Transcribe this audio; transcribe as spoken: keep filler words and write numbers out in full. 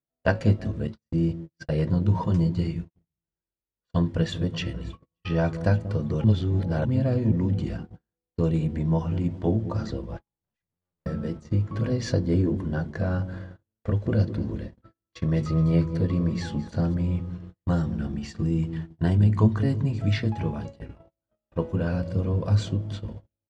Takéto veci sa jednoducho nedejú. Som presvedčený, že ak takto dorazú, zamierajú ľudia, ktorí by mohli poukazovať veci, ktoré sa dejú v en á ká prokuratúre, či medzi niektorými sudcami, mám na mysli najmä konkrétnych vyšetrovateľov, prokurátorov a sudcov.